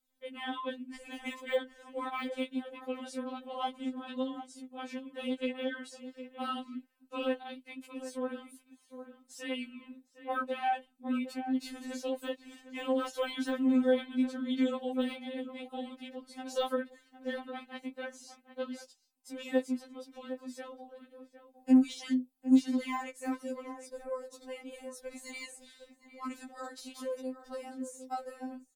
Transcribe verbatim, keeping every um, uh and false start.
Now and then I fear, for I can hear the close of my life in my lungs, question they did theirs. Um, but I think for the sort of, sort of saying, our bad, when you turn into yourself that in the last twenty years I've been great, we need to redo the whole thing, and it'll make all the people who's kind of suffered. And I think that's, at least to me, that seems like the most politically sellable. And we should, and we should lay out exactly what our plan is, because it is one of the more articulated plans of the